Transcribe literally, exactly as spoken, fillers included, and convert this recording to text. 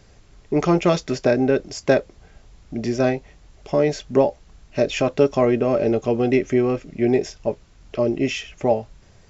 in contrast to standard step design Points Block had shorter corridors and accommodated fewer units of on each floor